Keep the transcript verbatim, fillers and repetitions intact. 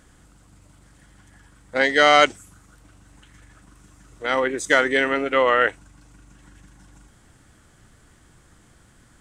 Thank God. Now we just got to get him in the door.